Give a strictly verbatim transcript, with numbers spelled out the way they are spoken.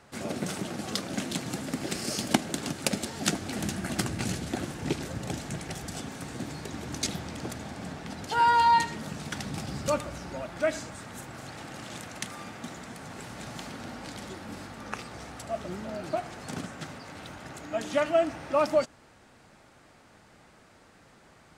Ladies and gentlemen, last watch.